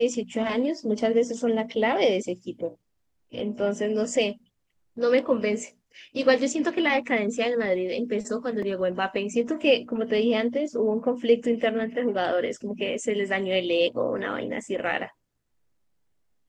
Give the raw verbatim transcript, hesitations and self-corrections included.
dieciocho años muchas veces son la clave de ese equipo. Entonces, no sé, no me convence. Igual yo siento que la decadencia del Madrid empezó cuando llegó Mbappé y siento que, como te dije antes, hubo un conflicto interno entre jugadores, como que se les dañó el ego, una vaina así rara.